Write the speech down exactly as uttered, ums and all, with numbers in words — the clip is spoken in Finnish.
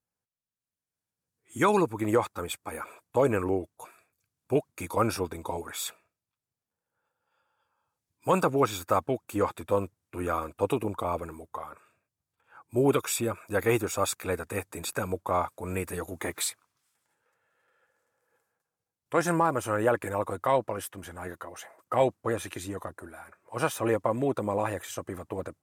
Joulupukin johtamispaja, toinen luukku. Pukki konsultin kourissa. Monta vuosisataa Pukki johti tonttujaan totutun kaavan mukaan. Muutoksia ja kehitysaskeleita tehtiin sitä mukaan, kun niitä joku keksi. Toisen maailmansodan jälkeen alkoi kaupallistumisen aikakausi. Kauppoja sikisi joka kylään. Osassa oli jopa muutama lahjaksi sopiva tuote